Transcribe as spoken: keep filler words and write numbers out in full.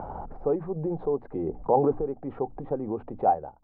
সৈফুদ্দিন সোজকে কংগ্রেসের একটি শক্তিশালী গোষ্ঠী চায় না।